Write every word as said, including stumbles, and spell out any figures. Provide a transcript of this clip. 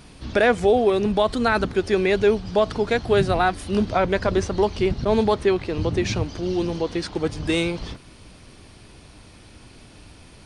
Pré-voo eu não boto nada, porque eu tenho medo, eu boto qualquer coisa lá, não, a minha cabeça bloqueia. Então eu não botei o que? Não botei shampoo, não botei escova de dente.